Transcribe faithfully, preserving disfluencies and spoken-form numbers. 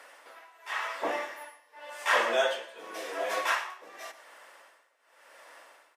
Unnatural to me, man.